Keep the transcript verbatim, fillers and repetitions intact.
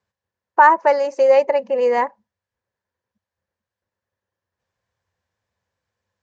Paz, felicidad y tranquilidad.